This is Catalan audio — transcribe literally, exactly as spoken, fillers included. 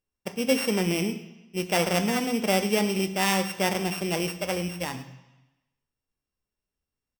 Rapidíssimament, Miquel Ramon entraria a militar a Esquerra Nacionalista Valenciana.